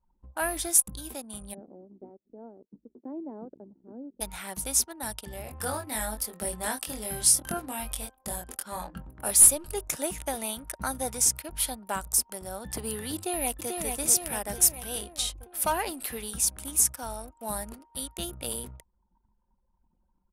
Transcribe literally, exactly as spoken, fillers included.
or just even in your own backyard. To find out on how you can have this monocular, go now to binocular supermarket dot com or simply click the link on the description box below to be redirected to this products page. For inquiries, please call one eight eight eight